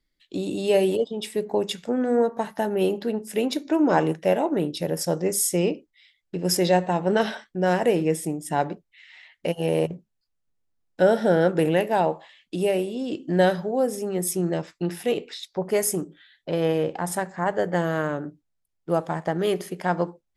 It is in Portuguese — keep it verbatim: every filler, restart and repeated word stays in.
E, e aí a gente ficou, tipo, num apartamento em frente para o mar, literalmente. Era só descer e você já tava na, na areia, assim, sabe? É, aham, bem legal. E aí, na ruazinha, assim, na, em frente, porque assim, é, a sacada da, do apartamento ficava